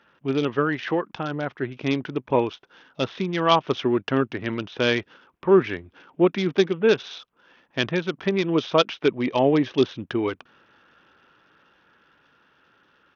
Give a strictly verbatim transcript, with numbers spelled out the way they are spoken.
Within a very short time after he came to the post, a senior officer would turn to him and say, "Pershing, what do you think of this?" And his opinion was such that we always listened to it.